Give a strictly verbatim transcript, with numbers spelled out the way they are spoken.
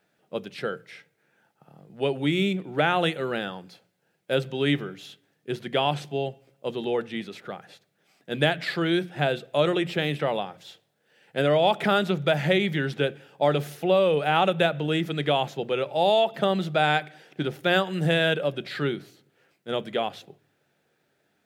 of the church. Uh, what we rally around as believers is the gospel of the Lord Jesus Christ. And that truth has utterly changed our lives. And there are all kinds of behaviors that are to flow out of that belief in the gospel, but it all comes back to the fountainhead of the truth and of the gospel.